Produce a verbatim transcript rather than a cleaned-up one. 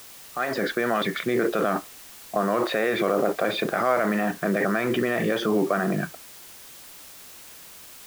Ainsaks võimaluseks liigutada on otse ees olevate asjade haaramine, nendega mängimine ja suhu panemine.